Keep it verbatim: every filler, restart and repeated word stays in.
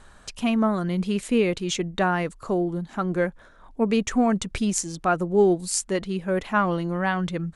It came on, and he feared he should die of cold and hunger, or be torn to pieces by the wolves that he heard howling around him.